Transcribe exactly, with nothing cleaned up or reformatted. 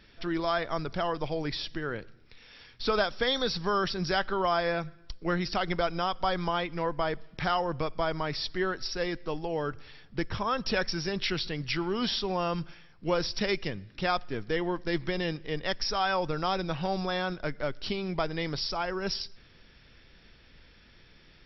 to rely on the power of the Holy Spirit. So that famous verse in Zechariah where he's talking about not by might nor by power, but by my Spirit, saith the Lord. The context is interesting. Jerusalem was taken captive. They were, they've been in, in exile. They're not in the homeland. A, a king by the name of Cyrus